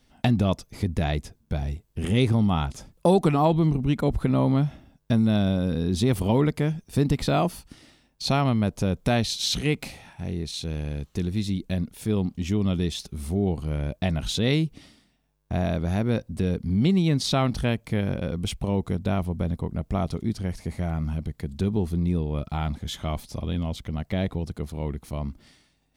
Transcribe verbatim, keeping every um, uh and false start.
En dat gedijt bij regelmaat. Ook een albumrubriek opgenomen. Een uh, zeer vrolijke, vind ik zelf. Samen met uh, Thijs Schrik. Hij is uh, televisie- en filmjournalist voor uh, N R C. Uh, we hebben de Minions soundtrack uh, besproken. Daarvoor ben ik ook naar Plato Utrecht gegaan. Heb ik het dubbel vinyl uh, aangeschaft. Alleen als ik er naar kijk, word ik er vrolijk van.